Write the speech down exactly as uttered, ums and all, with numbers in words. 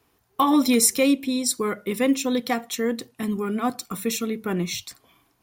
All the escapees were eventually captured and were not officially punished.